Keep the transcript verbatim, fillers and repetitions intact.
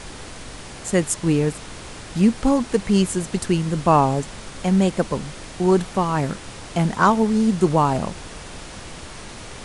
said Squeers. "You poke the pieces between the bars and make up a wood fire, and I'll read the while."